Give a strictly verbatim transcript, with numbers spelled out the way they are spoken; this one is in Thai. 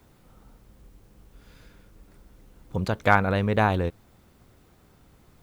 ผมจัดการอะไรไม่ได้เลย